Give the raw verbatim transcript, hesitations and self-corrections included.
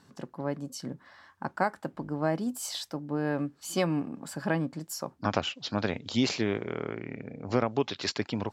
руководителю, а как-то поговорить, чтобы всем сохранить лицо. Наташ, смотри, если вы работаете с таким руководителем,